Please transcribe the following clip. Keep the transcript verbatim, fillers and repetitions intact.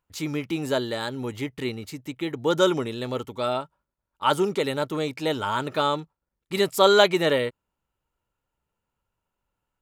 ची मीटिंग जाल्ल्यान म्हजी ट्रेनीची तिकेट बदल म्हणिल्लें मरे तुका? आजून केलें ना तुवें इतलें ल्हान काम? कितें चल्लां कितें रे?